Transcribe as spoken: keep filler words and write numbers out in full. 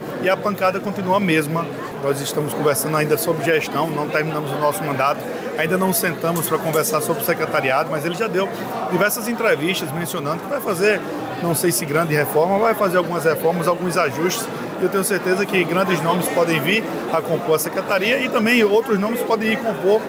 E a pancada continua a mesma. Nós estamos conversando ainda sobre gestão, não terminamos o nosso mandato, ainda não sentamos para conversar sobre o secretariado, mas ele já deu diversas entrevistas mencionando que vai fazer, não sei se grande reforma, vai fazer algumas reformas, alguns ajustes. Eu tenho certeza que grandes nomes podem vir a compor a secretaria e também outros nomes podem ir compor